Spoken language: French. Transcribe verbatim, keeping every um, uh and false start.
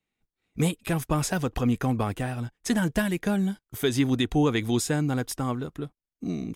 Mais quand vous pensez à votre premier compte bancaire, tu sais, dans le temps à l'école, là, vous faisiez vos dépôts avec vos scènes dans la petite enveloppe. Là. Hum,